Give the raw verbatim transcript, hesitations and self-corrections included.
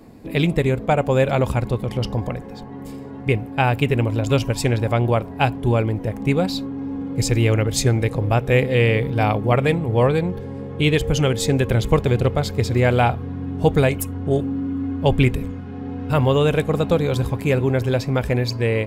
el interior para poder alojar todos los componentes. Bien, aquí tenemos las dos versiones de Vanguard actualmente activas, que sería una versión de combate, eh, la Warden, Warden, y después una versión de transporte de tropas, que sería la Hoplite u Hoplite. A modo de recordatorio os dejo aquí algunas de las imágenes de